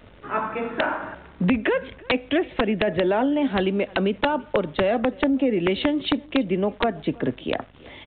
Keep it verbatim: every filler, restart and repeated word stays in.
आपके साथ। दिग्गज एक्ट्रेस फरीदा जलाल ने हाल ही में अमिताभ और जया बच्चन के रिलेशनशिप के दिनों का जिक्र किया।